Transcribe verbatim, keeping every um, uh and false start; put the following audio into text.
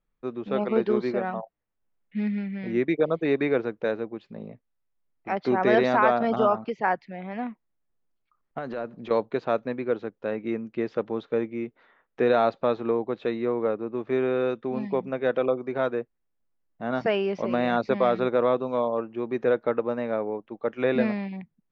तो दूसरा या कर कोई ले, जो भी दूसरा। करना हो। हम्म हम्म हम्म। ये भी करना तो ये भी कर सकता है, ऐसा कुछ नहीं है। तू अच्छा, मतलब तेरे यहाँ तो साथ में, जॉब हाँ। के साथ में है ना? हाँ, जॉब के साथ में भी कर सकता है कि इन केस सपोज कर कि तेरे आसपास लोगों को चाहिए होगा तो तू फिर तू उनको हम्म। अपना कैटलॉग दिखा दे, है ना। सही है और सही मैं है। यहाँ से हम्म पार्सल करवा दूंगा, और जो भी तेरा कट बनेगा वो तू कट ले लेना। हम्म।